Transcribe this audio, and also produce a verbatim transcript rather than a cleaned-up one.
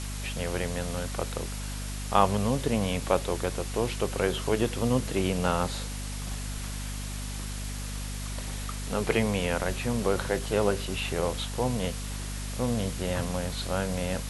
точнее временной поток. А внутренний поток — это то, что происходит внутри нас. Например, о чем бы хотелось еще вспомнить. Помните, мы с вами